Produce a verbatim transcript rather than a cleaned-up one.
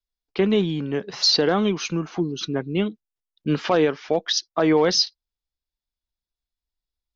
Fkan-ayi-n tesra i usnulfu n usnerni n Firefox iOS.